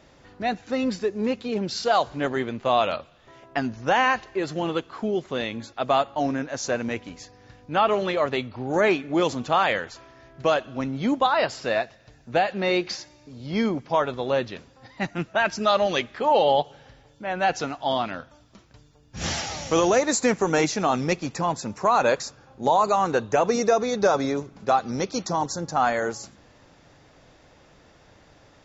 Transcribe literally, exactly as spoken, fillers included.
Man, things that Mickey himself never even thought of. And that is one of the cool things about owning a set of Mickeys. Not only are they great wheels and tires, but when you buy a set, that makes you part of the legend. And that's not only cool, man, that's an honor. For the latest information on Mickey Thompson products, log on to w w w dot mickey thompson tires dot com.